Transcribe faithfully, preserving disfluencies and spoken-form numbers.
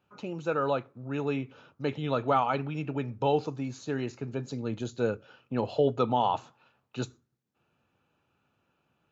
teams that are like really making you like, wow, I, we need to win both of these series convincingly just to, you know, hold them off. Just